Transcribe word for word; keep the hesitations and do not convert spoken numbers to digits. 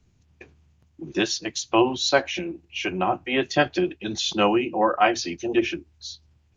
This exposed section should not be attempted in snowy or icy conditions.